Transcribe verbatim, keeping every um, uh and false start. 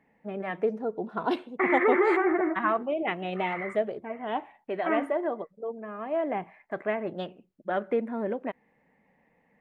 Ngày nào Tim Thư cũng hỏi à, không biết là ngày nào mình sẽ bị thay thế. Thì thật ra sếp Thư vẫn luôn nói là thật ra thì ngày ở Tim Thư lúc nào